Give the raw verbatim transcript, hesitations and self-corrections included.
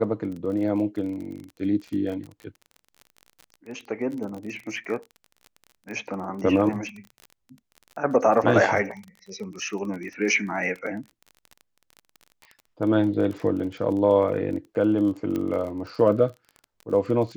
عجبك الدنيا ممكن تليد فيه يعني او كده. قشطة جدا، مفيش مشكلة. قشطة، أنا ما عنديش أي تمام مشكلة. أحب أتعرف على أي ماشي حاجة أساسا بالشغل، ما بيفرقش معايا، فاهم؟ تمام زي الفل، ان شاء الله نتكلم في المشروع ده، ولو في نصيب